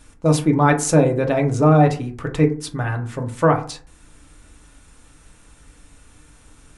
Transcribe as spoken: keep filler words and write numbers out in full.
Thus we might say that anxiety protects man from fright.